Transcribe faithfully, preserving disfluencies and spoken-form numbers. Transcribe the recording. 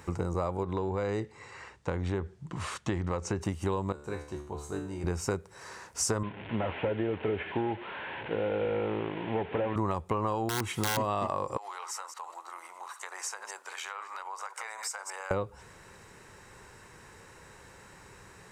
ten závod dlouhý, takže v těch dvaceti kilometrech, těch posledních deset, jsem nasadil trošku e, opravdu naplno už, no a ujel jsem tomu druhému, který se mě držel, nebo za kterým jsem jel.